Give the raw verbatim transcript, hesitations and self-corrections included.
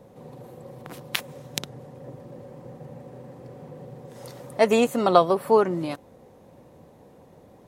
Ad iyi-temleḍ ufur-nni.